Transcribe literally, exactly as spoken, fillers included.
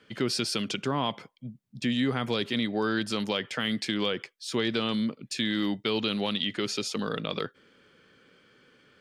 ecosystem to drop, do you have like any words of like trying to like sway them to build in one ecosystem or another?